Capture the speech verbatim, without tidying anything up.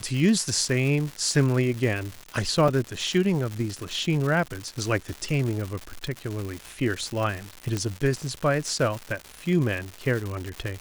To use the same simile again, I saw that the shooting of these Lachine Rapids is like the taming of a particularly fierce lion. It is a business by itself that few men care to undertake.